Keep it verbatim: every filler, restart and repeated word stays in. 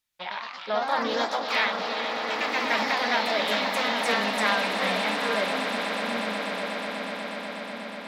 แล้วตอนนี้เราต้องการ การพัฒนาตัวเองจริง ๆ จัง อะไรเงี้ย ก็เลยแบบ